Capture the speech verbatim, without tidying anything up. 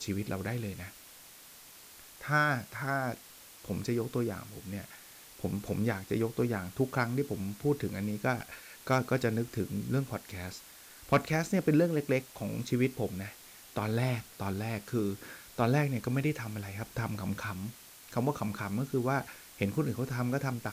ชีวิตเราได้เลยนะถ้าถ้าผมจะยกตัวอย่างผมเนี่ยผมผมอยากจะยกตัวอย่างทุกครั้งที่ผมพูดถึงอันนี้ก็ก็ก็จะนึกถึงเรื่องพอดแคสต์พอดแคสต์เนี่ยเป็นเรื่องเล็กๆของชีวิตผมนะตอนแรกตอนแรกคือตอนแรกเนี่ยก็ไม่ได้ทำอะไรครับทำขำๆคำว่าขำๆก็คือว่าเห็นคนอื่นเขาทำก็ทำต